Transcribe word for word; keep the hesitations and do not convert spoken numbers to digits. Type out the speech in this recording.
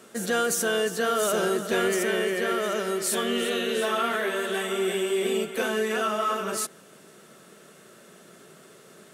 सजा सजा सजा सल्लल्लाहु अलैहि